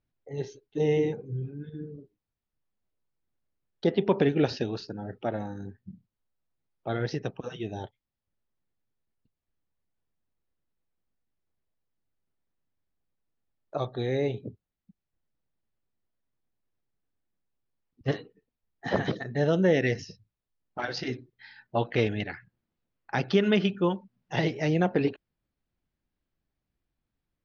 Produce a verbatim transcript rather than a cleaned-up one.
Este, mm, ¿qué tipo de películas te gustan? A ver, para, para ver si te puedo ayudar. Ok. ¿De, ¿de dónde eres? A ver si. Ok, mira. Aquí en México hay, hay una película